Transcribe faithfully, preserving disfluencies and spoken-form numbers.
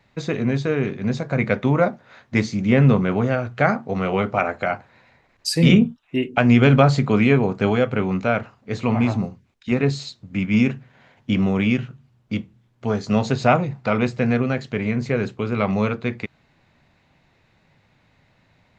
ese- en ese, en esa caricatura decidiendo, ¿me voy acá o me voy para acá? Sí, Y a y, nivel básico, Diego, te voy a preguntar, es lo ajá, mismo, ¿quieres vivir y morir? Y pues no se sabe, tal vez tener una experiencia después de la muerte